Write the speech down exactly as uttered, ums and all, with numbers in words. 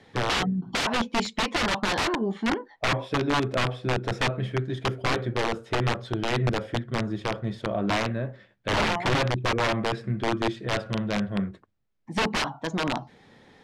Ähm, darf ich dich später nochmal anrufen? Absolut, absolut. Das hat mich wirklich gefreut, über das Thema zu reden. Da fühlt man sich auch nicht so alleine. Ähm, Ja. kümmere dich aber am besten du dich erstmal um deinen Hund. Super, das machen wir.